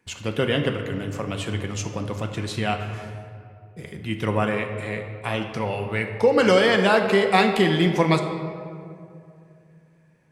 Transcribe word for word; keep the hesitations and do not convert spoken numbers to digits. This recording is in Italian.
ascoltatori, anche perché è un'informazione che non so quanto facile sia eh, di trovare eh, altrove, come lo è anche, anche l'informazione